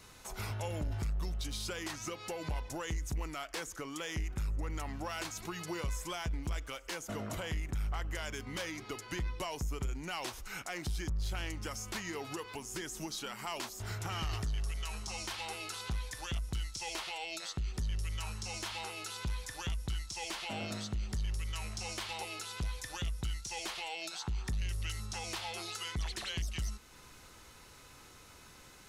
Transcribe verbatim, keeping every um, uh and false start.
Oh, Gucci shades up on my braids when I escalade. When I'm riding spree wheel sliding like a escapade. I got it made, the big boss of the North. Ain't shit changed, I still represent Swisher House. Huh? Tipping on Bobos, wrapped in Bobos. Tipping on Bobos, wrapped in Bobos. Tipping on Bobos, wrapped in Bobos. Pimping Bobos and I'm packing.